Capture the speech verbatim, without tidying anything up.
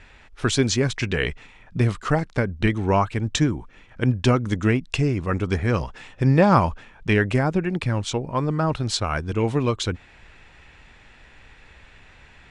For since yesterday they have cracked that big rock in two, and dug the great cave under the hill, and now they are gathered in council on the mountainside that overlooks a